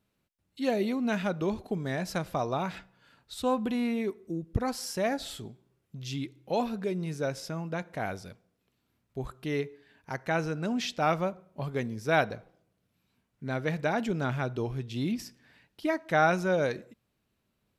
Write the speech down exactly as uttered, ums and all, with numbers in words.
E aí o narrador começa a falar sobre o processo de organização da casa, porque a casa não estava organizada. Na verdade, o narrador diz que a casa